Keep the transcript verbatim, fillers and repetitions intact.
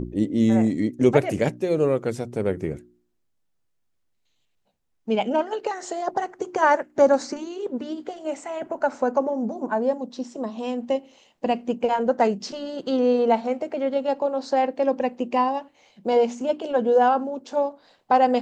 ¿Y, Eh, y- y lo Oye, practicaste o no lo alcanzaste a practicar? mira, no lo alcancé a practicar, pero sí vi que en esa época fue como un boom. Había muchísima gente practicando tai chi y la gente que yo llegué a conocer que lo practicaba me decía que lo ayudaba mucho para